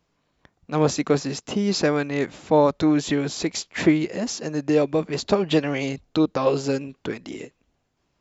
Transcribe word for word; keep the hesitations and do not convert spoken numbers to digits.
Number Sequence is T seven eight four two zero six three S and date of birth is twelve January two thousand twenty eight